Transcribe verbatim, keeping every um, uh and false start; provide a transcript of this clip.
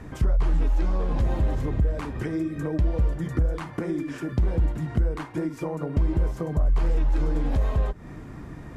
Trapping the sun, homies are barely paid. No water, we barely paid. There better be better days on the way, that's on my dad's grave.